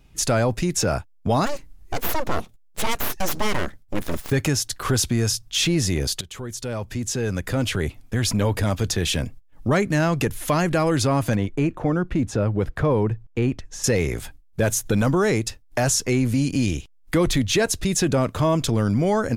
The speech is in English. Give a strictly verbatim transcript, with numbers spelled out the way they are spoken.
style pizza. Why? It's simple. Jax is better. With the thickest, crispiest, cheesiest Detroit-style pizza in the country, there's no competition. Right now, get five dollars off any eight-corner pizza with code eight save. That's the number eight, S A V E. Go to jets pizza dot com to learn more and